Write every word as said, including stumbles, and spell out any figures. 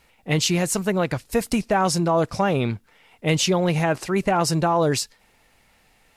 and she had something like a fifty thousand dollars claim, and she only had three thousand dollars